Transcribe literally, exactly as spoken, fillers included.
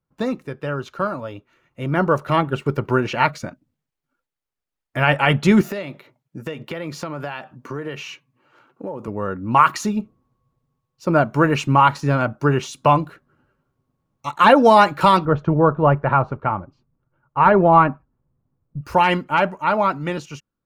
think that there is currently a member of Congress with a British accent. And I, I do think that getting some of that British, what was the word, moxie, some of that British moxie, some of that British spunk. I want Congress to work like the House of Commons. I want prime. I I want ministers